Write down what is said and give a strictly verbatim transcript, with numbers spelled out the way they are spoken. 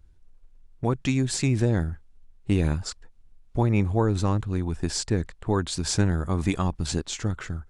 "What do you see there?" he asked, pointing horizontally with his stick towards the center of the opposite structure.